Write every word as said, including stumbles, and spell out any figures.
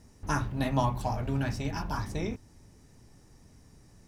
อ่ะไหนหมอขอดูหน่อยซิอ้าปากซิ